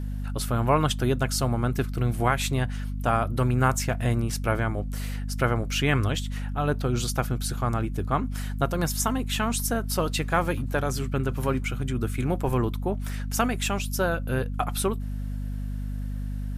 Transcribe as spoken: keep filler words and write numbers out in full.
o swoją wolność, to jednak są momenty, w którym właśnie ta dominacja Eni sprawia mu, sprawia mu przyjemność, ale to już zostawmy psychoanalitykom. Natomiast w samej książce, co ciekawe, i teraz już będę powoli przechodził do filmu, powolutku, w samej książce y, absolutnie